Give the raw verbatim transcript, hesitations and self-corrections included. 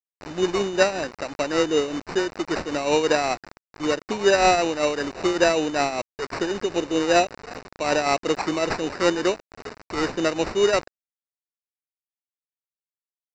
muy linda, Campanelle en Seti, que es una obra divertida, una obra ligera, una excelente oportunidad para aproximarse a un género que es una hermosura.